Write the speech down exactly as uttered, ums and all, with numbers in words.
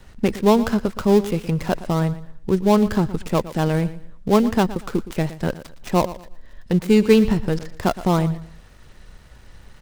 Mix one cup of cold chicken cut fine with one cup of chopped celery, one cup of cooked chestnut chopped, and two green peppers cut fine.